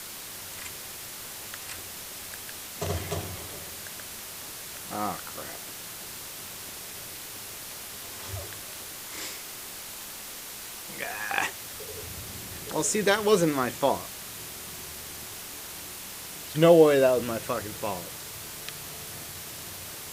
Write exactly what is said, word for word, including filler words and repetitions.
Oh, crap. Ah. Well, see, that wasn't my fault. There's no way that was my fucking fault.